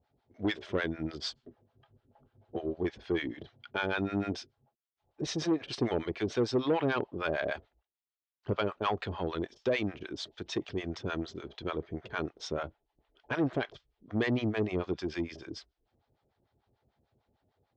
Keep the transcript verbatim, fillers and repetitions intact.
with friends or with food. And this is an interesting one because there's a lot out there about alcohol and its dangers, particularly in terms of developing cancer and, in fact, many, many other diseases.